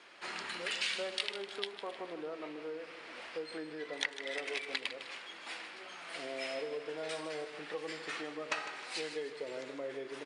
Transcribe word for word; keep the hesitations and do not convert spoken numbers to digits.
Back breaks കുഴപ്പമൊന്നുമില്ല, നമുക്ക് clean ചെയ്തിട്ടാൽ വേറെ കുഴപ്പമൊന്നുമില്ല. അതുപോലെ തന്നെ നമ്മൾ എയർ ഫിൽറ്ററൊക്കെ ഒന്ന് ചെക്ക് ചെയ്യുമ്പോൾ വേണ്ടി അയച്ചാണ് അതിൻ്റെ മൈലേജിൽ